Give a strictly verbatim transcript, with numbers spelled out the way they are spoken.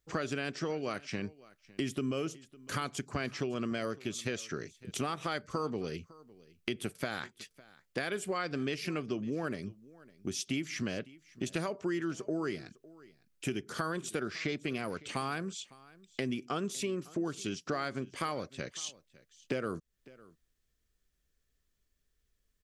presidential election is the most consequential in America's history. It's not hyperbole. It's a fact. That is why the mission of The Warning with Steve Schmidt is to help readers orient to the currents that are shaping our times and the unseen forces driving politics that are